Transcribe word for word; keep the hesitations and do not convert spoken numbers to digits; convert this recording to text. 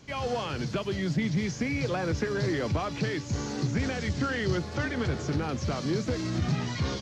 oh one W Z G C Atlanta State Radio. Bob Case, Z ninety-three with thirty minutes of nonstop music.